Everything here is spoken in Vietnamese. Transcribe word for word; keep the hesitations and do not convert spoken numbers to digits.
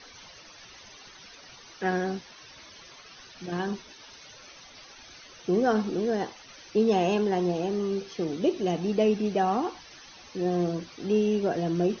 À, vâng, đúng rồi, đúng rồi ạ. Như nhà em là nhà em chủ đích là đi đây đi đó, ờ, đi gọi là mấy